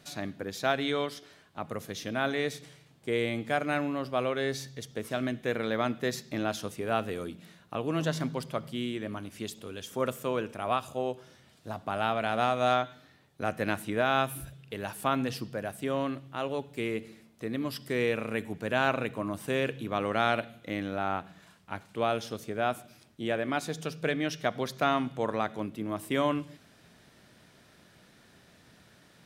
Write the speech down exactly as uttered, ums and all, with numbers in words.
a empresarios, a profesionales que encarnan unos valores especialmente relevantes en la sociedad de hoy. Algunos ya se han puesto aquí de manifiesto: el esfuerzo, el trabajo, la palabra dada, la tenacidad, el afán de superación, algo que tenemos que recuperar, reconocer y valorar en la actual sociedad. Y además estos premios que apuestan por la continuación